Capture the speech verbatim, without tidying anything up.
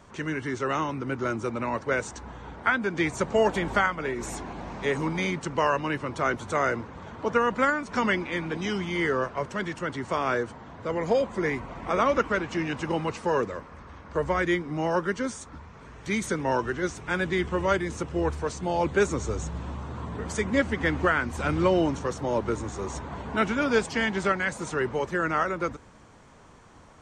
Communities around the Midlands and the Northwest, and indeed supporting families uh, who need to borrow money from time to time. But there are plans coming in the new year of twenty twenty-five that will hopefully allow the credit union to go much further, providing mortgages, decent mortgages, and indeed providing support for small businesses, significant grants and loans for small businesses. Now, to do this, changes are necessary both here in Ireland and